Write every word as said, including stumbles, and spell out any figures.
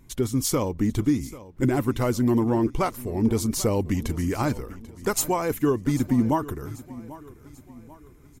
doesn't sell B two B, and advertising on the wrong platform doesn't sell B two B either. That's why if you're a B two B marketer,